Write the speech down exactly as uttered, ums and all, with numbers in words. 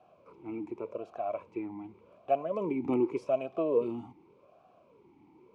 Dan kita terus ke arah Jerman. Dan memang di Balukistan itu uh,